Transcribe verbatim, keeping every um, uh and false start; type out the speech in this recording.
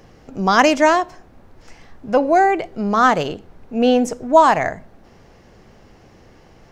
Mahdi drop? The word Mahdi means water.